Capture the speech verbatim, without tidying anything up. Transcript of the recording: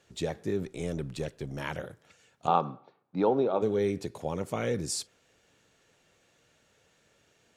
objective and objective matter. Um, the only other way to quantify it is